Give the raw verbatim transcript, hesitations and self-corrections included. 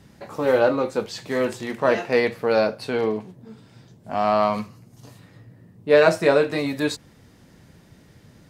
Clear, that looks obscured, so you probably yep. paid for that too. Um, yeah, that's the other thing you do.